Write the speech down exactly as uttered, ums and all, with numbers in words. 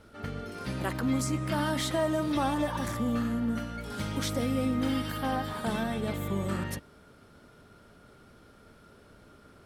רק מוזיקה של מלאכים ושתי עיניך היפות